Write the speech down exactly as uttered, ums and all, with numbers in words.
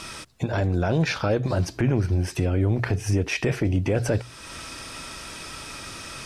In einem langen Schreiben ans Bildungsministerium kritisiert Steffi die derzeit